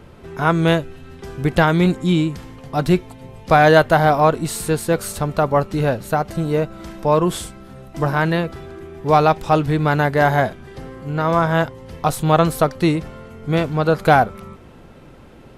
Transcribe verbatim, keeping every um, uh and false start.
आम में vitamin E अधिक पाया जाता है और इससे सेक्स क्षमता बढ़ती है। साथ ही ये पौरुष बढ़ाने वाला फल भी माना गया है। नवा है स्मरण शक्ति में मददगार।